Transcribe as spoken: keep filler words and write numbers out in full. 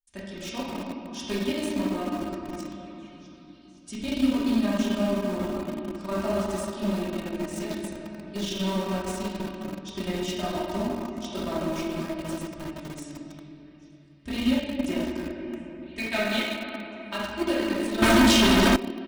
с таким шоком, что еле смогла выдохнуть. Теперь его имя обжигало голову, хватало стискивания бедного сердца и сжимало так сильно, что я мечтала о том, чтобы оно уже наконец остановилось. «Привет, детка. Ты ко мне? Откуда это безразличие?»